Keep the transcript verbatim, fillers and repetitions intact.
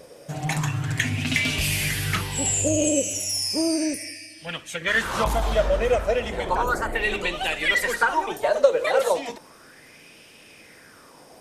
Bueno, señores, yo me voy a poner a hacer el inventario. ¿Cómo vas a hacer el inventario? Nos están humillando, ¿verdad?